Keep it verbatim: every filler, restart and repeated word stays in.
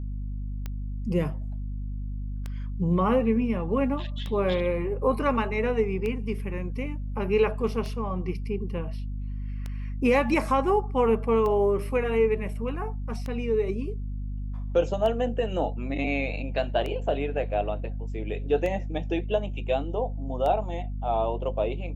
Ya. Madre mía, bueno, pues otra manera de vivir diferente. Aquí las cosas son distintas. ¿Y has viajado por, por fuera de Venezuela? ¿Has salido de allí? Personalmente no, me encantaría salir de acá lo antes posible. Yo te- me estoy planificando mudarme a otro país,